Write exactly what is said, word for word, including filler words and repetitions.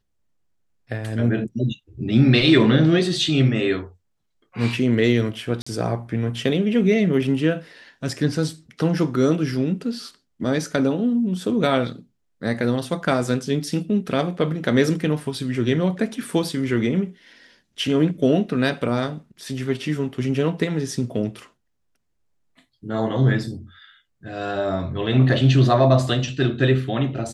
É, É não, verdade. Nem e-mail, né? Não existia e-mail. não tinha e-mail, não tinha WhatsApp, não tinha nem videogame. Hoje em dia as crianças estão jogando juntas, mas cada um no seu lugar, né? Cada um na sua casa. Antes a gente se encontrava para brincar, mesmo que não fosse videogame, ou até que fosse videogame, tinha um encontro, né, para se divertir junto. Hoje em dia não tem mais esse encontro. Não, não mesmo. Ah, eu lembro que a gente usava bastante o te- o telefone para